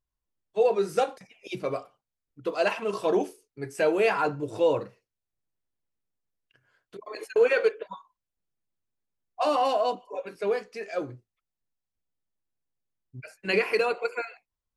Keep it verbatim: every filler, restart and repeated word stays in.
هو بالظبط كنيفه بقى. بتبقى لحم الخروف متسويه على البخار. بتبقى متسويه بت... اه اه اه بتبقى متسويه كتير قوي. بس النجاحي دوت مثلا